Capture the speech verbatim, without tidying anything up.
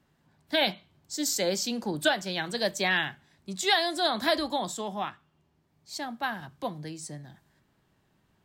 嘿，是谁辛苦赚钱养这个家啊？你居然用这种态度跟我说话！象爸蹦的一声啊，